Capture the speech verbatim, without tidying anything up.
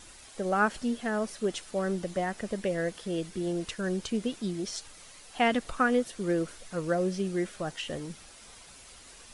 The lofty house which formed the back of the barricade, being turned to the east, had upon its roof a rosy reflection.